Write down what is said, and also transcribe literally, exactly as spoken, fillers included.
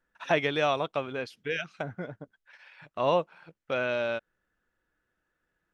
حاجة ليها علاقة بالأشباح آه ف